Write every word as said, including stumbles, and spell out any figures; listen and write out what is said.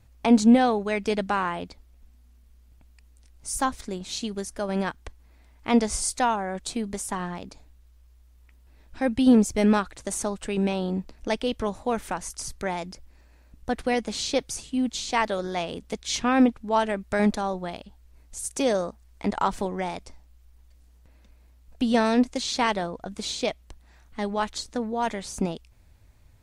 and nowhere did abide. Softly she was going up, and a star or two beside. Her beams bemocked the sultry main, like April hoarfrost spread, but where the ship's huge shadow lay, the charmed water burnt alway, still and awful red. Beyond the shadow of the ship I watched the water snake,